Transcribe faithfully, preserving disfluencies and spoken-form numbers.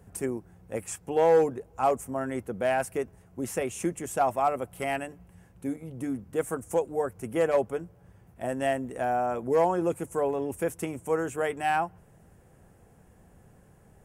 to explode out from underneath the basket. We say shoot yourself out of a cannon, do, do different footwork to get open, and then uh, we're only looking for a little fifteen footers right now.